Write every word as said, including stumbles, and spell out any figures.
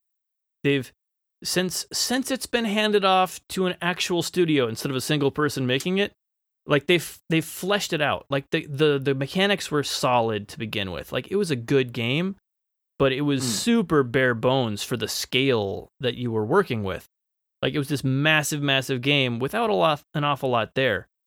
They've since since it's been handed off to an actual studio instead of a single person making it, like they've they've fleshed it out. Like the the the mechanics were solid to begin with. Like it was a good game, but it was mm. super bare bones for the scale that you were working with. Like it was this massive, massive game without a lot, an awful lot there.